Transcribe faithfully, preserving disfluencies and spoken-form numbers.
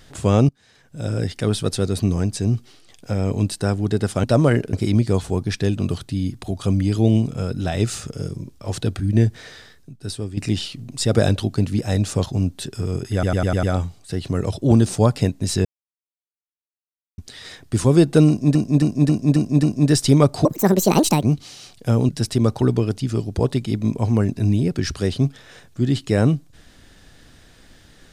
gefahren. Äh, ich glaube, es war zwanzig neunzehn. Äh, und da wurde der Frank Dammerl Gaming auch vorgestellt und auch die Programmierung äh, live äh, auf der Bühne. Das war wirklich sehr beeindruckend, wie einfach und äh, ja, ja, ja, ja, ja, sag ich mal, auch ohne Vorkenntnisse. Bevor wir dann in, in, in, in, in das Thema Ko- noch ein bisschen einsteigen äh, und das Thema kollaborative Robotik eben auch mal näher besprechen, würde ich gern